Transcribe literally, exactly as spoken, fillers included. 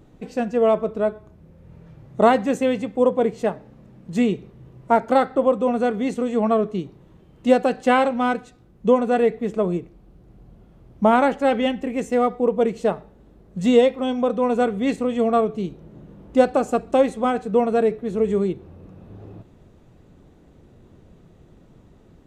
परीक्षांचे वेळापत्रक. राज्यसेवेची पूर्वपरीक्षा जी अकरा ऑक्टोबर दोन हजार वीस रोजी होणार होती ती आता चार मार्च दोन हजार एकवीसला होईल. महाराष्ट्र अभियांत्रिकी सेवा पूर्वपरीक्षा जी एक नोव्हेंबर दोन हजार वीस रोजी होणार होती ती आता सत्तावीस मार्च दोन हजार एकवीस रोजी होईल.